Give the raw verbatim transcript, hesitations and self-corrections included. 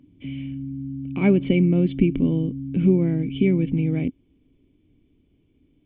I would say most people who are here with me right